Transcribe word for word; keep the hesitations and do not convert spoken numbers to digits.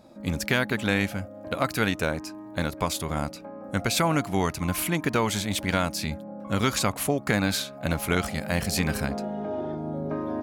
In het kerkelijk leven, de actualiteit en het pastoraat. Een persoonlijk woord met een flinke dosis inspiratie, een rugzak vol kennis en een vleugje eigenzinnigheid.